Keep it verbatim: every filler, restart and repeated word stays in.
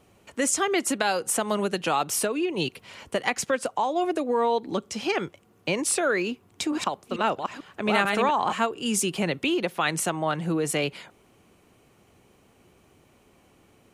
This time it's about someone with a job so unique that experts all over the world look to him in Surrey to help them out. I mean, well, after all, how easy can it be to find someone who is a